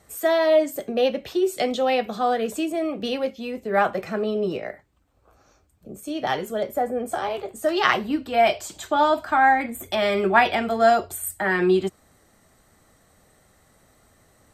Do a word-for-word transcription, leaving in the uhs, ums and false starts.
says, may the peace and joy of the holiday season be with you throughout the coming year. You can see that is what it says inside. So yeah, you get twelve cards in white envelopes. Um, you just